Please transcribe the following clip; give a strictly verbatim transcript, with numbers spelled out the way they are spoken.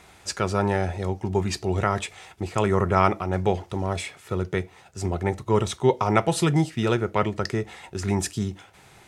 z Kazaně jeho klubový spoluhráč Michal Jordán a nebo Tomáš Filipy z Magnitogorsku. A na poslední chvíli vypadl taky zlínský